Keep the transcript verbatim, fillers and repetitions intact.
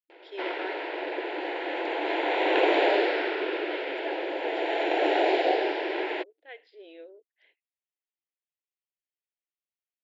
Aqui, tá? Tadinho.